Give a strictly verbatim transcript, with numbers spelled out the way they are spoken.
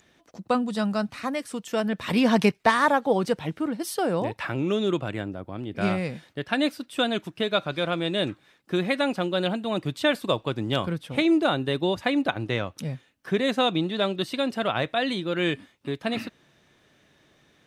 국방부 장관 탄핵 소추안을 발의하겠다라고 어제 발표를 했어요. 네, 당론으로 발의한다고 합니다. 예. 네, 탄핵 소추안을 국회가 가결하면은 그 해당 장관을 한동안 교체할 수가 없거든요. 그렇죠. 해임도 안 되고 사임도 안 돼요. 예. 그래서 민주당도 시간차로 아예 빨리 이거를 그 탄핵 소